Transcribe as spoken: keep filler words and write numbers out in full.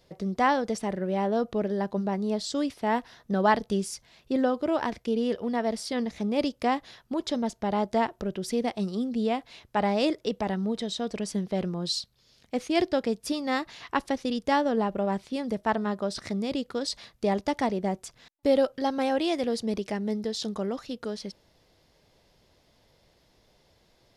Atentado desarrollado por la compañía suiza Novartis y logró adquirir una versión genérica mucho más barata producida en India para él y para muchos otros enfermos. Es cierto que China ha facilitado la aprobación de fármacos genéricos de alta calidad, pero la mayoría de los medicamentos oncológicos